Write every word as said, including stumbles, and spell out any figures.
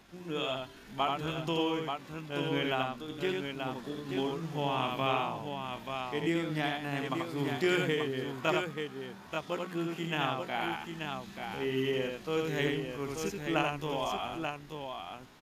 nữa. Bản thân tôi, bản thân tôi người làm tổ chức người làm cũng muốn hòa vào hòa vào cái điệu nhạc này, mặc dù chưa hề tập tập bất cứ khi nào cả, thì tôi thấy một sức lan tỏa lan tỏa